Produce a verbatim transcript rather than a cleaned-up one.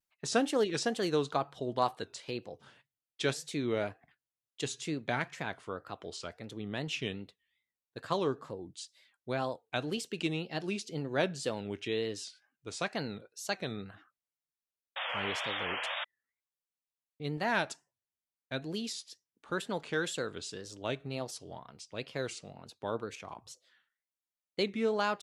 Essentially, essentially, those got pulled off the table. Just to uh, just to backtrack for a couple seconds, we mentioned the color codes. Well, at least beginning, at least in red zone, which is the second second highest alert. In that, at least personal care services like nail salons, like hair salons, barber shops, they'd be allowed